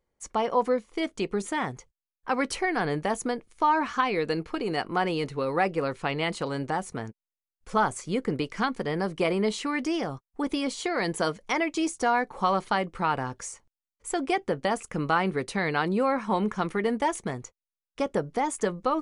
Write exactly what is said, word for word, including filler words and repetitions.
by over fifty percent, a return on investment far higher than putting that money into a regular financial investment. Plus, you can be confident of getting a sure deal with the assurance of Energy Star qualified products. So get the best combined return on your home comfort investment. Get the best of both